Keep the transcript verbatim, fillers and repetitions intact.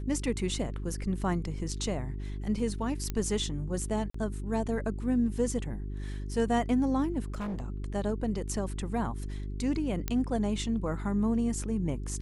Mister Touchette was confined to his chair, and his wife's position was that of rather a grim visitor, so that in the line of conduct that opened itself to Ralph, duty and inclination were harmoniously mixed.